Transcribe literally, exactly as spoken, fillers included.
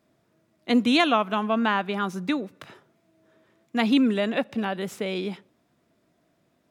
En del av dem var med vid hans dop. När himlen öppnade sig